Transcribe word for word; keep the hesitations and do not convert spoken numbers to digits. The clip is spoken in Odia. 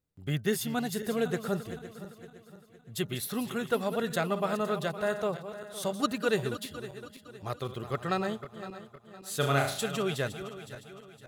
ବିଦେଶୀମାନେ ଯେତେବେଳେ ଦେଖନ୍ତି ଯେ ବିଶୃଙ୍ଖଳିତ ଭାବରେ ଯାନବାହନର ଯାତାୟାତ ସବୁ ଦିଗରେ ହେଉଛି, ମାତ୍ର ଦୁର୍ଘଟଣା ନାହିଁ, ସେମାନେ ଆଶ୍ଚର୍ଯ୍ୟ ହୋଇଯାଆନ୍ତି।